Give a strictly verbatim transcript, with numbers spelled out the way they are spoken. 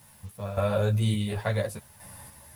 فدي حاجة أساسية.